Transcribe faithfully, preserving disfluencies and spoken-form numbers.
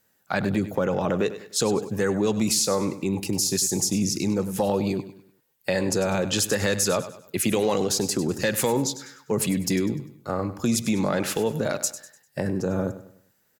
I had to do quite a lot of it. So there will be some inconsistencies in the volume. And uh, just a heads up, if you don't want to listen to it with headphones, or if you do, um, please be mindful of that. And uh,